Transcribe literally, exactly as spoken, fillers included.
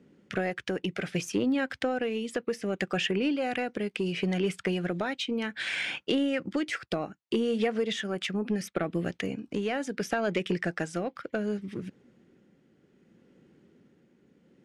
проєкту і професійні актори, і записувала також і Лілія Ребрик, і фіналістка Євробачення, і будь-хто. І я вирішила, чому б не спробувати. І я записала декілька казок.